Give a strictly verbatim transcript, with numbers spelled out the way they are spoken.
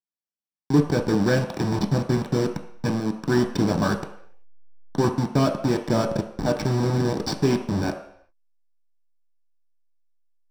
looked at the rent in his hunting coat, and was grieved to the heart, for he thought he had got a patrimonial estate from that